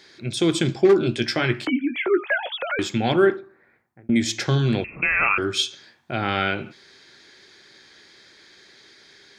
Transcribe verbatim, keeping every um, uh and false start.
And so it's important to try to keep your moderate and use terminal uh,